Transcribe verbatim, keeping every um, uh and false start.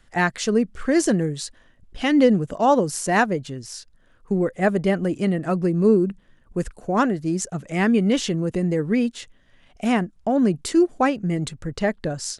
Actually prisoners, penned in with all those savages, who were evidently in an ugly mood, with quantities of ammunition within their reach, and only two white men to protect us.